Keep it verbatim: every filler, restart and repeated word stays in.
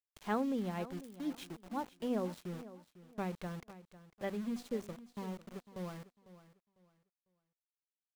"Tell me, I beseech you, what ails you?" cried Dante, letting his chisel fall to the floor.